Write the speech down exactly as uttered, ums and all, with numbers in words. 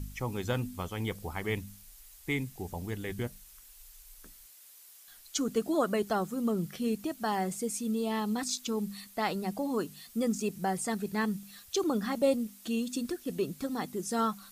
cho người dân và doanh nghiệp của hai bên. Tin của phóng viên Lê Tuyết. Chủ tịch Quốc hội bày tỏ vui mừng khi tiếp bà Cecilia Malmström tại nhà Quốc hội nhân dịp bà sang Việt Nam, chúc mừng hai bên ký chính thức Hiệp định Thương mại Tự do